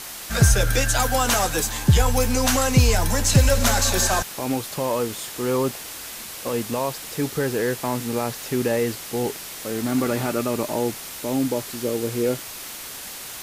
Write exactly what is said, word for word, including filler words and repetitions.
I said, bitch, I want all this. Young with new money, I'm rich and obnoxious. I almost thought I was screwed. I'd lost two pairs of earphones in the last two days, but I remembered I had a lot of old phone boxes over here.